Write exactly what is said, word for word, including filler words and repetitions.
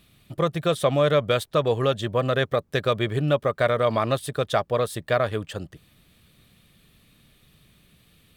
ସାମ୍ପ୍ରତିକ ସମୟର ବ୍ୟସ୍ତବହୁଳ ଜୀବନରେ ପ୍ରତ୍ୟେକ ବିଭିନ୍ନ ପ୍ରକାରର ମାନସିକ ଚାପର ଶିକାର ହେଉଛନ୍ତି ।